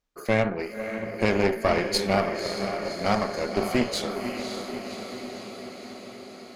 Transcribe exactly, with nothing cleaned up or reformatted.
Family. Pele fights Namaka. Namaka defeats her.